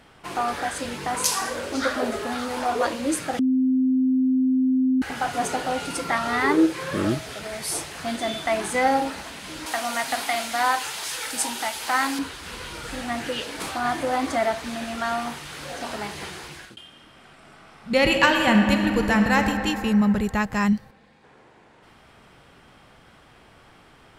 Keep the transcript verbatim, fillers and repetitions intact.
Atau fasilitas untuk mendukung new normal ini seperti tempat wastafel cuci tangan, hmm. terus hand sanitizer, termometer tembak, disinfektan, nanti pengaturan jarak minimal satu meter. Dari Alian, Tim Liputan Ratih T V memberitakan.